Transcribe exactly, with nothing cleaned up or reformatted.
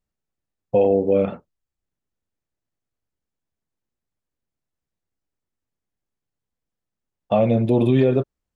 O baya. Aynen durduğu yerde